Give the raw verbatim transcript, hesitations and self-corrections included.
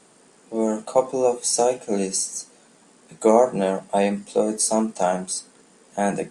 We were a couple of cyclists, a gardener I employed sometimes, and a